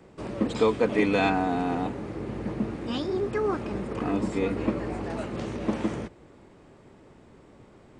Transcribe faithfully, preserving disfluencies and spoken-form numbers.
Stokatiല്ല. Okay.